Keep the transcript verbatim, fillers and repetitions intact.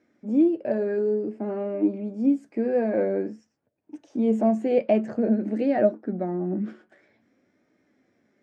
Dit, heu, enfin, ils lui disent que, heu, ce qui est censé être vrai alors que, ben